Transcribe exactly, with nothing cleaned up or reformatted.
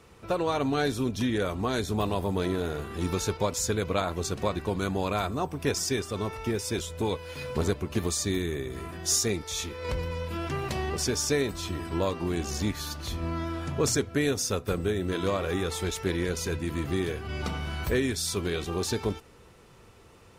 Tá no ar mais um dia, mais uma nova manhã. E você pode celebrar, você pode comemorar. Não porque é sexta, não porque é sextou, mas é porque você sente. Você sente, logo existe. Você pensa também, melhora aí a sua experiência de viver. É isso mesmo, você